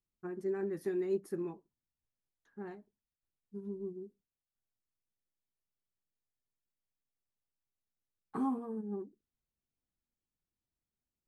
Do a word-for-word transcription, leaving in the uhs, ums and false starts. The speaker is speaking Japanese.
感じなんですよね、いつも。はい。うん、ああ、